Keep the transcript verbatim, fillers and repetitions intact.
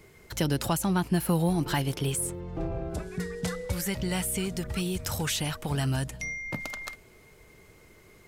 À partir de trois cent vingt-neuf euros en private lease. Vous êtes lassé de payer trop cher pour la mode ?